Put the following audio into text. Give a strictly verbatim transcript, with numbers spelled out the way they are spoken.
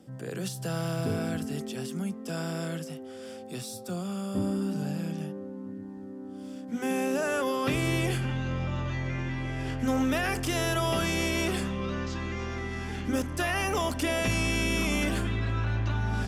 Pero es tarde, ya es muy tarde y esto duele. Me debo ir, no me quiero ir, me tengo que ir.